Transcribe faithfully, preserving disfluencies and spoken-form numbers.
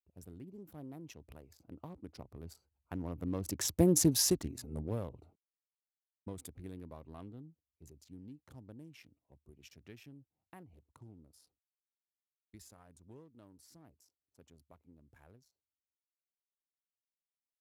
as the leading financial place and art metropolis and one of the most expensive cities in the world. Most appealing about London is its unique combination of British tradition and hip coolness. Besides world-known sites such as Buckingham Palace,